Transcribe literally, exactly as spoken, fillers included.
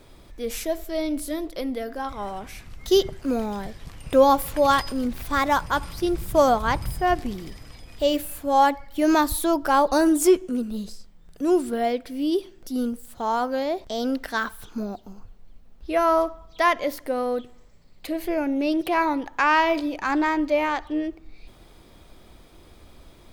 Die Schiffeln sind in der Garage. Kick mal, da fährt mein Vater ab sein Fahrrad vorbei. Hey, fährt immer so gau und sieht mich nicht. Nu wollt wie den Vogel ein Graf machen. Jo, das ist gut. Tüffel und Minka und all die anderen derten